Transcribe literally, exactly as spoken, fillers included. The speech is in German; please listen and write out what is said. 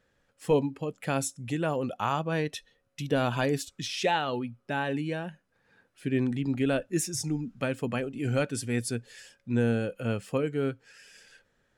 vom Podcast Gilla und Arbeit, die da heißt Ciao Italia. Für den lieben Gilla ist es nun bald vorbei und ihr hört, es wäre jetzt eine äh, Folge